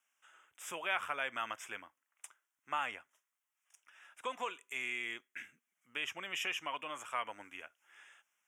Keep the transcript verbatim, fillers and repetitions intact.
צורח עליי מהמצלמה. מה היה? אז קודם כל, ב-שמונים ושש מרדונה זכה במונדיאל.